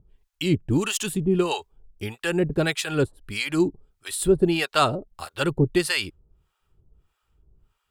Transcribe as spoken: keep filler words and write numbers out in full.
ఈ టూరిస్టు సిటీలో ఇంటర్నెట్ కనెక్షన్ల స్పీడు, విశ్వసనీయత అదరకొట్టేశాయి.